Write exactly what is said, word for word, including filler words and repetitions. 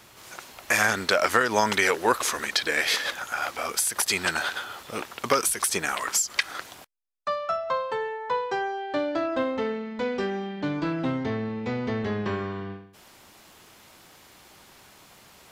and a very long day at work for me today, uh, about sixteen and a, about, about sixteen hours.